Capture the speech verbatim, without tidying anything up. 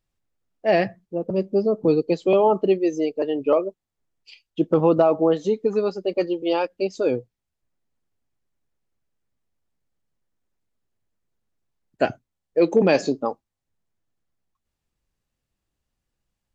É, exatamente a mesma coisa. O que sou eu é uma triviazinha que a gente joga. Tipo, eu vou dar algumas dicas e você tem que adivinhar quem sou eu. Tá. Eu começo então.